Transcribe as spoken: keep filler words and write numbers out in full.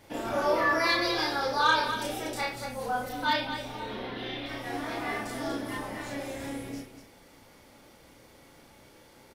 Programming and a lot of different types of websites.